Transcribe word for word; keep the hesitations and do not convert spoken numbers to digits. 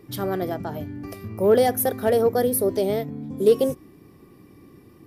अच्छा माना जाता है। घोड़े अक्सर खड़े होकर ही सोते हैं, लेकिन